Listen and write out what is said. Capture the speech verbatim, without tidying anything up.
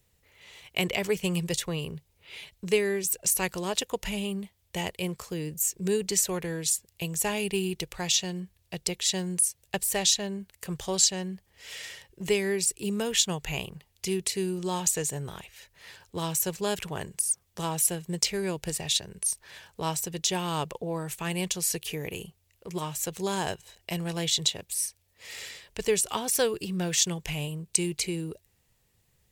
and everything in between. There's psychological pain that includes mood disorders, anxiety, depression, addictions, obsession, compulsion. There's emotional pain due to losses in life, loss of loved ones, loss of material possessions, loss of a job or financial security, loss of love and relationships. But there's also emotional pain due to